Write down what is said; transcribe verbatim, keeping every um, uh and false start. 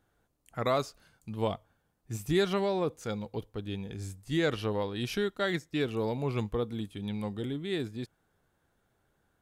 Раз, два. Сдерживала цену от падения. Сдерживала. Еще и как сдерживала. Можем продлить ее немного левее. Здесь